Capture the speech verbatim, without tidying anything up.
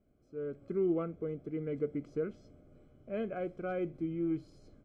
uh, true one point three megapixels, and I tried to use